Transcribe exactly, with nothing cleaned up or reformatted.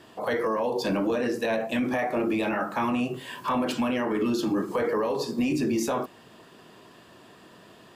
Quaker Oats, and what is that impact going to be on our county? How much money are we losing with Quaker Oats? It needs to be something